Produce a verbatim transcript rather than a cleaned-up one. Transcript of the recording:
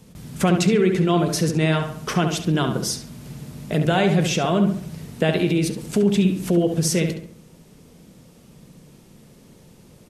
Frontier Economics has now crunched the numbers, and they have shown that it is forty-four percent